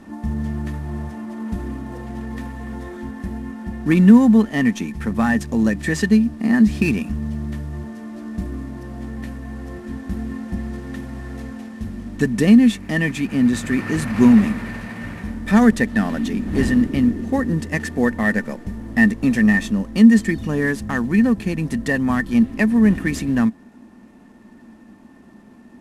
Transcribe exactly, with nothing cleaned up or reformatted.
Renewable energy provides electricity and heating. The Danish energy industry is booming. Power technology is an important export article, and international industry players are relocating to Denmark in ever-increasing numbers.